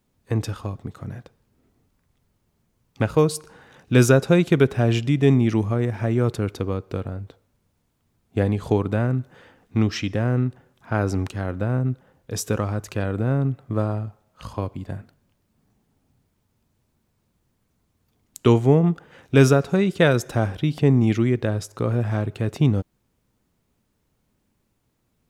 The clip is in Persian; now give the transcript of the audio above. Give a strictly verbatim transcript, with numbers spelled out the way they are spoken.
انتخاب می کند. نخست لذت‌هایی که به تجدید نیروهای حیات ارتباط دارند. یعنی خوردن، نوشیدن، هضم کردن، استراحت کردن و خوابیدن. دوم، لذت‌هایی که از تحریک نیروی دستگاه حرکتی ناشی